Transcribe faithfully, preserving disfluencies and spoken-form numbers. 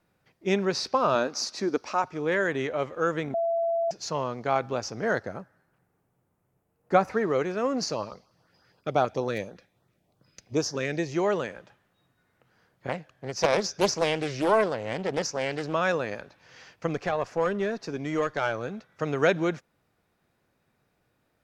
In response to the popularity of Irving's song, God Bless America, Guthrie wrote his own song about the land. This land is your land. Okay? And it says, this land is your land, and this land is my land. From the California to the New York Island, from the Redwood